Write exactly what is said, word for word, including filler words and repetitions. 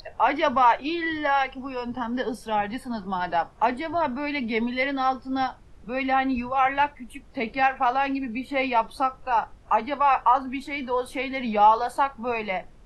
Acaba illaki bu yöntemde ısrarcısınız madem. Acaba böyle gemilerin altına böyle hani yuvarlak küçük teker falan gibi bir şey yapsak da acaba az bir şey de o şeyleri yağlasak böyle.